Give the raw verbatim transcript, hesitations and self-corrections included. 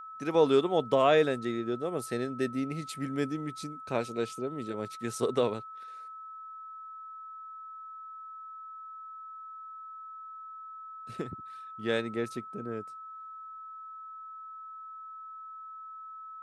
trip alıyordum. O daha eğlenceli geliyordu ama senin dediğini hiç bilmediğim için karşılaştıramayacağım açıkçası, o da var. Yani gerçekten evet.